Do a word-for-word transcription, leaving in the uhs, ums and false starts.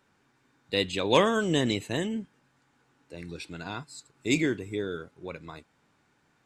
"Did you learn anything?" the Englishman asked, eager to hear what it might.